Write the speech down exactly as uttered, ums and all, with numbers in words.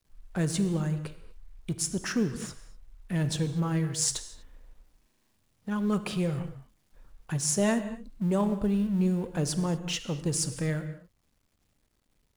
As you like. It's the truth, answered Meyerst. Now look here. I said nobody knew as much of this affair.